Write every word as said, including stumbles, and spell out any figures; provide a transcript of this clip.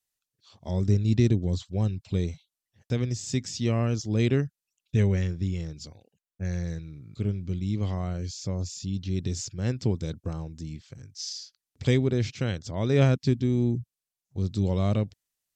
All they needed was one play. seventy-six yards later, they were in the end zone. And couldn't believe how I saw C J dismantle that Brown defense. Play with their strengths. All they had to do was do a lot of